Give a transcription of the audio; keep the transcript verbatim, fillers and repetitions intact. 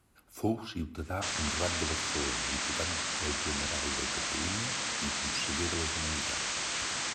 Fou ciutadà honrat de Barcelona, diputat del General de Catalunya i conseller de la Generalitat.